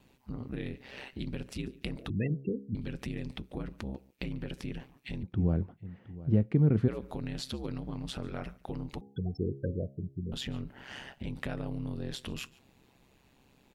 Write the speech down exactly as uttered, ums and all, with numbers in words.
¿no? De invertir en tu mente, invertir en tu cuerpo e invertir en tu alma. ¿Y a qué me refiero con esto? Bueno, vamos a hablar con un poquito más de detalle a continuación en cada uno de estos